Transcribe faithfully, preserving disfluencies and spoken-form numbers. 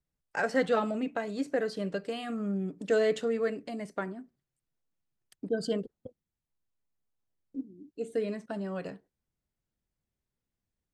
O sea, yo amo mi país, pero siento que mm, yo de hecho vivo en, en España. Yo siento que estoy en España ahora.